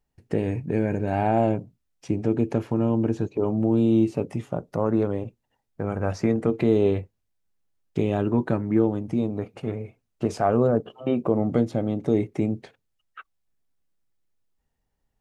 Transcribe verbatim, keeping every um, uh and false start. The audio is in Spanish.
Este, de verdad, siento que esta fue una conversación muy satisfactoria. Me, de verdad siento que, que algo cambió, ¿me entiendes? Que, que salgo de aquí con un pensamiento distinto.